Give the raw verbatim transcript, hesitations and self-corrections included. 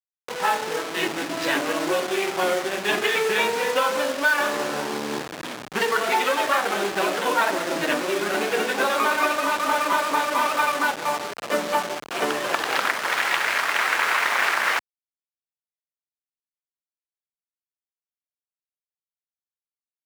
Isn't generally heard in every case of his man. This particularly matter is eligible matter, and generally heard in every other matter, matter, matter, matter, matter, matter, matter, matter, matter.